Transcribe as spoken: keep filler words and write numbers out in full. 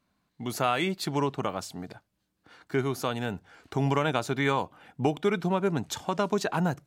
무사히 집으로 돌아갔습니다. 그 후 써니는 동물원에 가서도요, 목도리 도마뱀은 쳐다보지 않았고